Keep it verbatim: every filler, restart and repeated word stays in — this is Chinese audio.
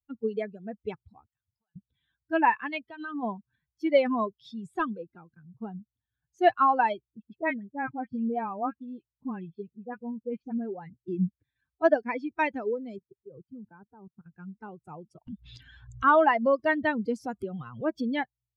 啊规粒用要逼破。过来安尼敢若吼，即、這个吼气送袂够共款。所以后来一届两届发生了，我去看医生，伊才讲这什么原因，我就开始拜托阮的药厂，甲我斗三工斗走总。后来无简单有这雪中红，我真正